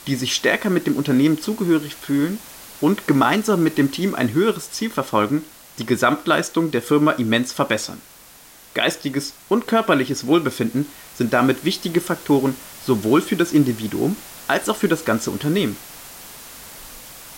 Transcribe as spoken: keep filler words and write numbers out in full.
die sich stärker mit dem Unternehmen zugehörig fühlen und gemeinsam mit dem Team ein höheres Ziel verfolgen, die Gesamtleistung der Firma immens verbessern. Geistiges und körperliches Wohlbefinden sind damit wichtige Faktoren sowohl für das Individuum als auch für das ganze Unternehmen.